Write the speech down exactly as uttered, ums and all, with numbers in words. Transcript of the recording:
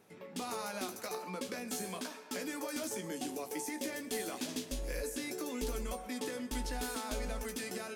Bala, call me Benzema. Anyway you see me, you a fifty ten killer. A C cool, turn up the temperature with a pretty girl.